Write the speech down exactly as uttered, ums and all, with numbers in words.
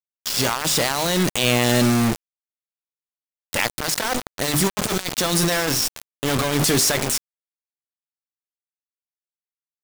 Josh Allen and Dak Prescott. And if you want to put Mac Jones in there as, you know, going to his second